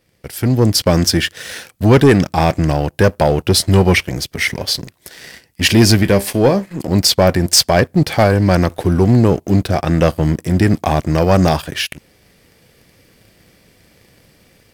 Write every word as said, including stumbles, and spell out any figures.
neunzehnhundertfünfundzwanzig wurde in Adenau der Bau des Nürburgrings beschlossen. Ich lese wieder vor, und zwar den zweiten Teil meiner Kolumne unter anderem in den Adenauer Nachrichten.